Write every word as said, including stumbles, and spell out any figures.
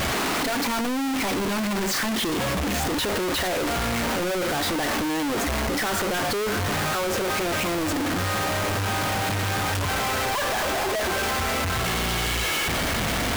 Don't tell me that you don't have this country. It's the trick or treat. I really flashing back to the nineties. The toss of that dude, always with a pair of panties in them.